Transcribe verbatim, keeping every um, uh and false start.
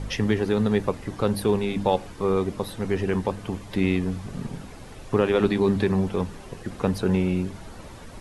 invece secondo me fa più canzoni pop che possono piacere un po' a tutti, pure a livello di contenuto, fa più canzoni